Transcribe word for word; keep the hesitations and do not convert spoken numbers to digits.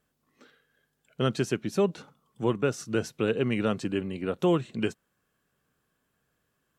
În acest episod vorbesc despre emigranții de migratori, despre